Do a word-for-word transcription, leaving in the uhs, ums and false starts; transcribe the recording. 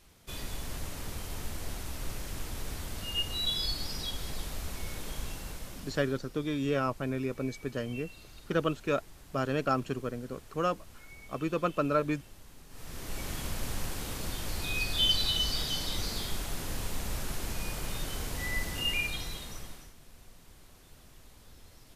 Decide कर सकते हो कि ये हाँ फाइनली अपन इस पे जाएंगे, फिर अपन उसके बारे में काम शुरू करेंगे। तो थोड़ा अभी तो अपन पंद्रह बीस